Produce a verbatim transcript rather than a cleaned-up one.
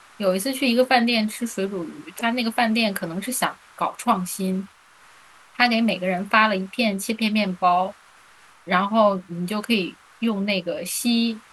有一次去一个饭店吃水煮鱼，他那个饭店可能是想搞创新，他给每个人发了一片切片面包，然后你就可以用那个吸